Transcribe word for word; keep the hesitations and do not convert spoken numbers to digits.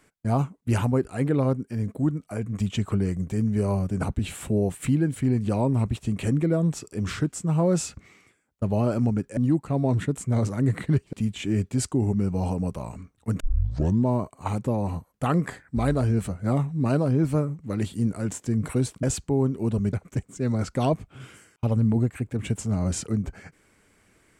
Ja, wir haben heute eingeladen einen guten alten D J-Kollegen, den wir, den habe ich vor vielen, vielen Jahren, habe ich den kennengelernt im Schützenhaus. Da war er immer mit Newcomer im Schützenhaus angekündigt. D J Disco Hummel war immer da. Und mal hat er dank meiner Hilfe, ja, meiner Hilfe, weil ich ihn als den größten S-Bone oder mit dem es jemals gab, hat er eine Mucke gekriegt im Schützenhaus. Und